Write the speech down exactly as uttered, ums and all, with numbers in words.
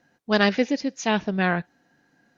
When I visited South America